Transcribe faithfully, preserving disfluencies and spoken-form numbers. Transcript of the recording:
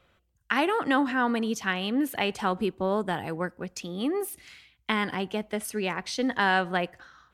I don't know how many times I tell people that I work with teens and I get this reaction of like,